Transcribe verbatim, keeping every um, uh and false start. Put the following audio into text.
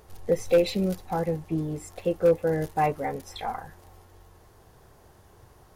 The station was part of V's takeover by Remstar.